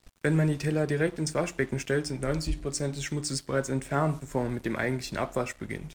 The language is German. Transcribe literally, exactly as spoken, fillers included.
Wenn man die Teller direkt ins Waschbecken stellt, sind neunzig Prozent des Schmutzes bereits entfernt, bevor man mit dem eigentlichen Abwasch beginnt.